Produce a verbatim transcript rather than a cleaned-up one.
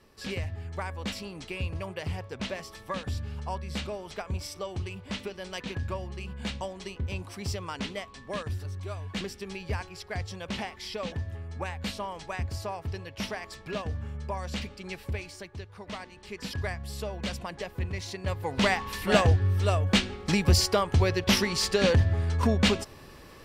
Yeah, rival team game, known to have the best verse. All these goals got me slowly feeling like a goalie, only increasing my net worth. Let's go. Mister Miyagi scratching a packed show. Wax on, wax off, then the tracks blow. Bars kicked in your face like the Karate Kid scrap. So that's my definition of a rap flow. Flow. Leave a stump where the tree stood. Who puts